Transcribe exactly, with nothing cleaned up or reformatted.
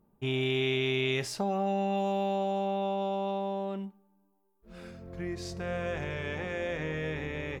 Ison Christe